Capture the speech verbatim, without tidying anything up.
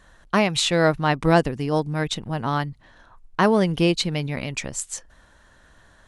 I am sure of my brother, the old merchant went on. I will engage him in your interests.